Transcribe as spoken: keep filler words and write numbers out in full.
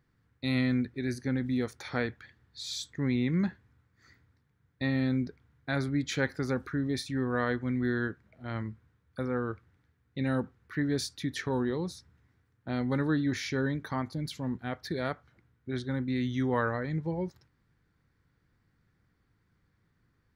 and it is going to be of type stream. And as we checked as our previous U R I when we were um, as our in our previous tutorials, uh, whenever you're sharing contents from app to app, there's going to be a U R I involved.